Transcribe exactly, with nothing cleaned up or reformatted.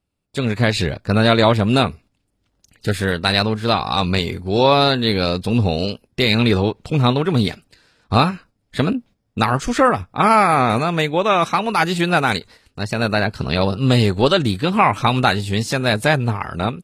正式开始跟大家聊什么呢？就是大家都知道啊，美国这个总统电影里头通常都这么演啊，什么哪儿出事了啊？那美国的航母打击群在哪里？那现在大家可能要问，美国的里根号航母打击群现在在哪儿呢？